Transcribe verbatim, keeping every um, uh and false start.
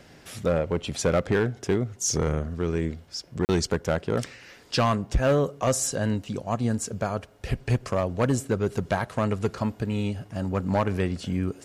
the, what you've set up here too. It's uh, really, really spectacular. John, tell us and the audience about Pipra. What is the the background of the company and what motivated you